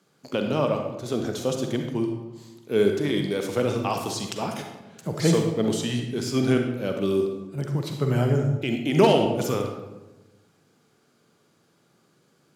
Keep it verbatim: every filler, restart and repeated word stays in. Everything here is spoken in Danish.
blandt nørder. Det er sådan hans første gennembrud. Øh, det er en forfatter, der hedder Arthur C. Clarke, okay. som man må sige, sidenhen er blevet er en enorm, altså